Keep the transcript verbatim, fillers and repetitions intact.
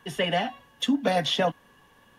to say that. Too bad Sheldon.